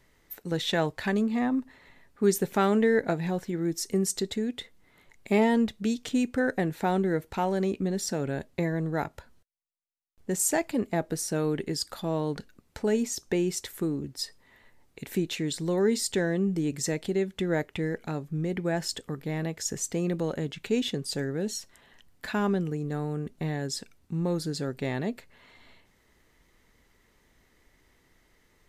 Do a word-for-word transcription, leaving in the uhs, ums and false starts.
Lachelle Cunningham, who is the founder of Healthy Roots Institute, and beekeeper and founder of Pollinate Minnesota, Erin Rupp. The second episode is called Place-Based Foods. It features Lori Stern, the Executive Director of Midwest Organic Sustainable Education Service, commonly known as Moses Organic,